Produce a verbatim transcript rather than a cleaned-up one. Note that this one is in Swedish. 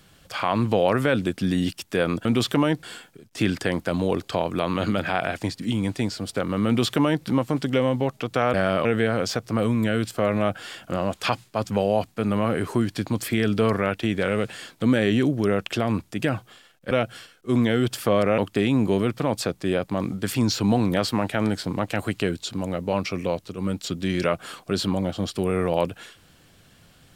Han var väldigt lik den, men då ska man ju tilltänkta måltavlan, men, men här, här finns det ju ingenting som stämmer. Men då ska man inte, man får inte glömma bort att det här, vi har sett de här unga utförarna, de har tappat vapen, de har skjutit mot fel dörrar tidigare. De är ju oerhört klantiga. Unga utförare, och det ingår väl på något sätt i att man, det finns så många som man kan, liksom, man kan skicka ut så många barnsoldater, de är inte så dyra och det är så många som står i rad.